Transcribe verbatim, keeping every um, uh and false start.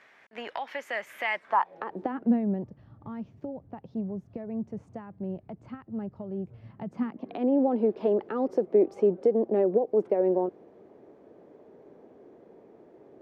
The officer said that at that moment, I thought that he was going to stab me, attack my colleague, attack anyone who came out of Boots who didn't know what was going on.